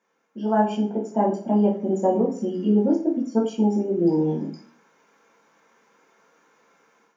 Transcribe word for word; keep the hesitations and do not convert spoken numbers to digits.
желающим представить проекты резолюций или выступить с общими заявлениями.